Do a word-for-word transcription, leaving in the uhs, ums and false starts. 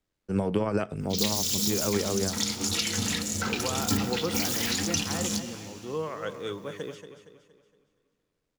الموضوع لا الموضوع خطير قوي قوي يعني. هو هو بص، انا نسبيا عارف ان الموضوع وحش،